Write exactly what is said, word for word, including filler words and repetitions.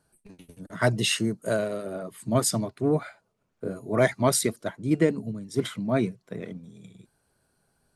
ما حدش يبقى في مرسى مطروح آه، ورايح مصيف تحديدا وما ينزلش الميه يعني.